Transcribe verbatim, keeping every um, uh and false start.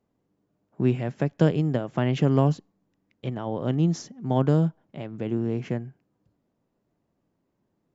we have factored in the financial loss in our earnings model and valuation